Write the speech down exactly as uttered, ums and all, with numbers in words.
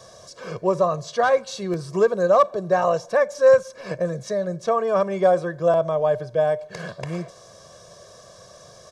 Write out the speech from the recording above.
was on strike. She was living it up in Dallas, Texas, and in San Antonio. How many of you guys are glad my wife is back? I mean,